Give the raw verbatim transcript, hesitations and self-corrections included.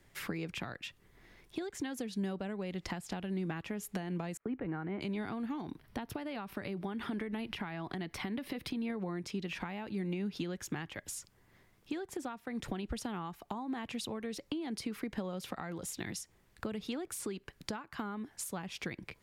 free of charge. Helix knows there's no better way to test out a new mattress than by sleeping on it in your own home. That's why they offer a one hundred night trial and a ten to fifteen year warranty to try out your new Helix mattress. Helix is offering twenty percent off all mattress orders and two free pillows for our listeners. Go to helix sleep dot com slash drink.